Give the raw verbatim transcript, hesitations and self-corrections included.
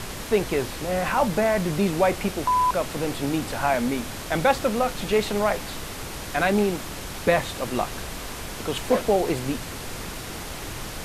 think is, man, how bad did these white people f up for them to need to hire me? And best of luck to Jason Wright. And I mean best of luck. Because football is the